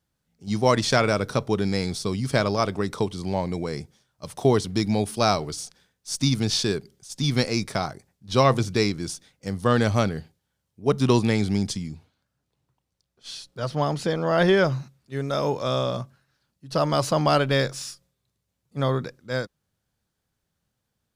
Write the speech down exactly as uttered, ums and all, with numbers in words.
You've already shouted out a couple of the names, so you've had a lot of great coaches along the way. Of course, Big Mo Flowers, Stephen Shipp, Stephen Aycock, Jarvis Davis, and Vernon Hunter. What do those names mean to you? That's why I'm sitting right here. You know, uh, you're talking about somebody that's, you know, that, that